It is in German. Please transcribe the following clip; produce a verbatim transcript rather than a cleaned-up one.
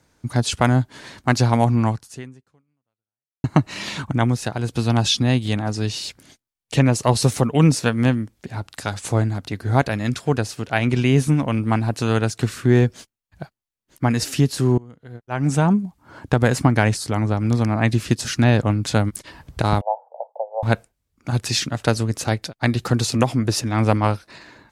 Aufmerksamkeitsspanne. Manche haben auch nur noch zehn Sekunden. Und da muss ja alles besonders schnell gehen. Also ich kenne das auch so von uns. Wenn wir, ihr habt gerade vorhin, habt ihr gehört, ein Intro, das wird eingelesen und man hatte so das Gefühl, man ist viel zu äh, langsam. Dabei ist man gar nicht zu langsam, ne, sondern eigentlich viel zu schnell. Und ähm, da hat, hat sich schon öfter so gezeigt, eigentlich könntest du noch ein bisschen langsamer